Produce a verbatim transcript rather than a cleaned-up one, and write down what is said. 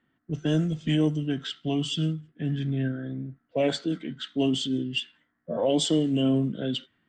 Within the field of explosive engineering, plastic explosives are also known as